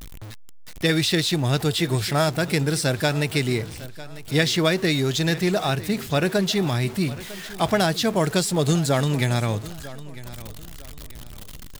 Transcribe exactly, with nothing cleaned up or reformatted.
त्याविषयीची महत्त्वाची घोषणा आता केंद्र सरकारने केली आहे। याशिवाय त्या योजनेतील आर्थिक फरकांची माहिती आपण आजच्या पॉडकास्टमधून जाणून घेणार आहोत।